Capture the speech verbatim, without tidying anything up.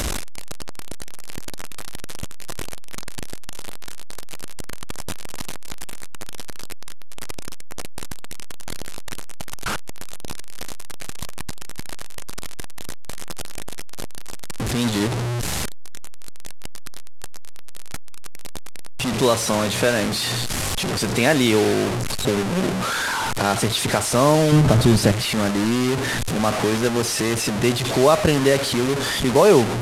Entendi. Titulação é diferente. Tipo, você tem ali o, o, a certificação, tá tudo certinho ali. Uma coisa é você se dedicou a aprender aquilo, igual eu.